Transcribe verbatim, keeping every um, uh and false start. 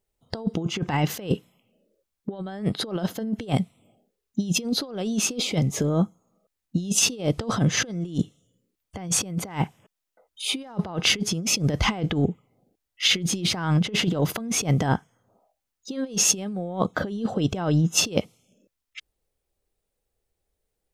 都不致白费。我们做了分辨，已经做了一些选择，一切都很顺利，但现在需要保持警醒的态度。实际上这是有风险的，因为邪魔可以毁掉一切。